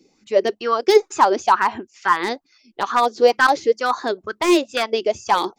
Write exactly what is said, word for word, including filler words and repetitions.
觉得比我更小的小孩很烦，然后所以当时就很不待见那个小